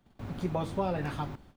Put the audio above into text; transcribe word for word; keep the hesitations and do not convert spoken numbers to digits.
คีย์บอสว่าอะไรนะครับ